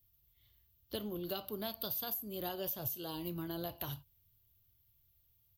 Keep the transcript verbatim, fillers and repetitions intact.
तर मुलगा पुन्हा तसाच निरागस हसला आणि म्हणाला, का